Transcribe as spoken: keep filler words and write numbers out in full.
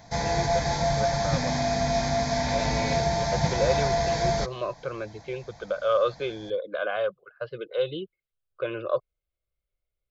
الحاسب الآلي والكمبيوتر هما أكتر مادتين كنت بقى قصدي ال- الألعاب والحاسب الآلي كانوا